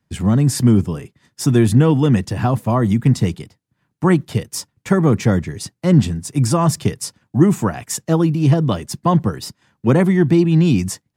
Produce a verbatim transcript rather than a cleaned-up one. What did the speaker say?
is running smoothly, so there's no limit to how far you can take it. Brake kits, turbochargers, engines, exhaust kits, roof racks, L E D headlights, bumpers, whatever your baby needs,